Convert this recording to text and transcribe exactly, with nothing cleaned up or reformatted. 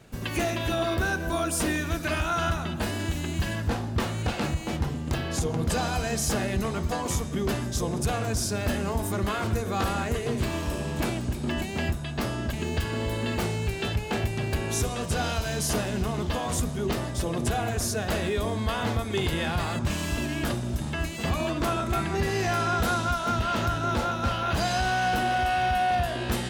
Che come poi si vedrà. Sono già le sei, non ne posso più. Sono già le sei, non fermarti, vai. Sono già le sei, non ne posso più. Sono già le sei, oh mamma mia. Oh mamma mia.